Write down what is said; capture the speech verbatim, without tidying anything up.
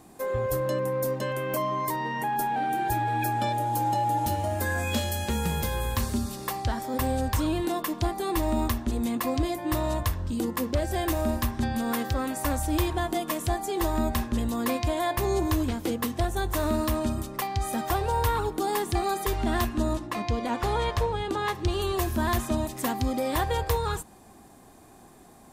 Avec un sentiment, mais mon cœur pour y a fait plus de temps en temps. Ça comme moi au présent, c'est tapement. Quand on d'accord et qu'on est maintenu en façon, ça voudrait avec